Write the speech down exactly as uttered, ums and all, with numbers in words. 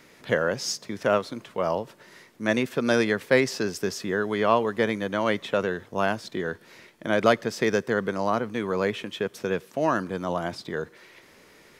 Paris, two thousand twelve. Many familiar faces this year. We all were getting to know each other last year. And I'd like to say that there have been a lot of new relationships that have formed in the last year.